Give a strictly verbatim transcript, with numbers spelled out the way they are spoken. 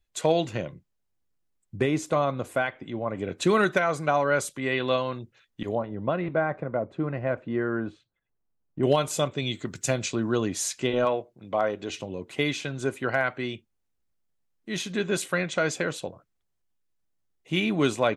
told him, based on the fact that you want to get a two hundred thousand dollars S B A loan, you want your money back in about two and a half years, you want something you could potentially really scale and buy additional locations if you're happy, you should do this franchise hair salon. He was like